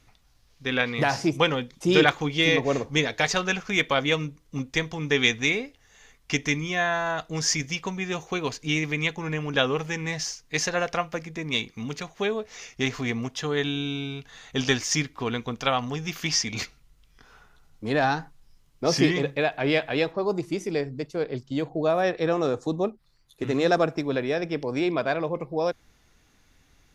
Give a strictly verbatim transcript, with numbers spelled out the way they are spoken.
De la N E S. Ya, sí, bueno, sí, yo la jugué. Sí, me acuerdo. Mira, ¿cachai dónde la jugué? Pues había un, un tiempo un D V D que tenía un C D con videojuegos y venía con un emulador de N E S. Esa era la trampa que tenía ahí. Muchos juegos. Y ahí jugué mucho el, el del circo. Lo encontraba muy difícil. Mira. No, sí, sí era, era, había, había juegos difíciles. De hecho, el que yo jugaba era uno de fútbol que tenía la particularidad de que podía matar a los otros jugadores.